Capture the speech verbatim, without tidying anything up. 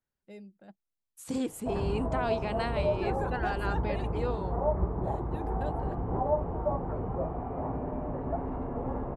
sesenta. sesenta, oigan a Yo creo esta, que la sabía. perdió. Yo creo que sabía.